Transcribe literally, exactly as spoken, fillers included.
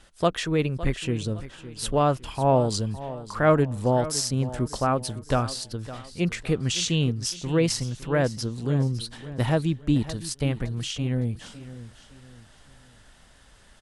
Fluctuating pictures of swathed halls and crowded vaults seen through clouds of dust, of intricate machines, the racing threads of looms, the heavy beat of stamping machinery.